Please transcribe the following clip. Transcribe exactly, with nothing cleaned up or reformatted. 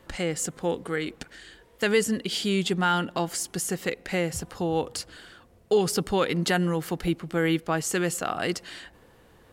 peer support group. There isn't a huge amount of specific peer support or support in general for people bereaved by suicide.